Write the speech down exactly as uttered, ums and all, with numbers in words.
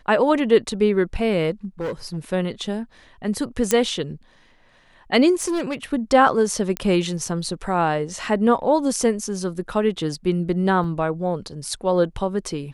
I ordered it to be repaired, bought some furniture, and took possession. An incident which would doubtless have occasioned some surprise, had not all the senses of the cottagers been benumbed by want and squalid poverty.